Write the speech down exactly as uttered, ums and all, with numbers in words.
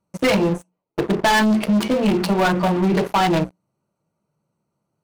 things that the band continued to work on redefining.